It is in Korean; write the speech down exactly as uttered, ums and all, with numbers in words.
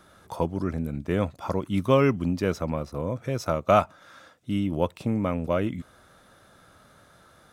거부를 했는데요. 바로 이걸 문제 삼아서 회사가 이 워킹맘과의